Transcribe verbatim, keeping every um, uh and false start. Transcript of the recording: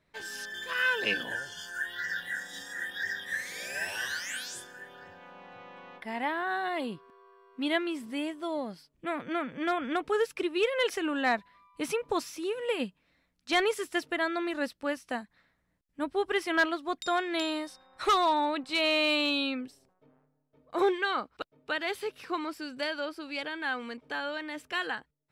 Escaleo. ¡Caray! Mira mis dedos. No, no, no, no puedo escribir en el celular. Es imposible. Janice está esperando mi respuesta. No puedo presionar los botones. ¡Oh, James! ¡Oh, no! P- parece que como sus dedos hubieran aumentado en escala.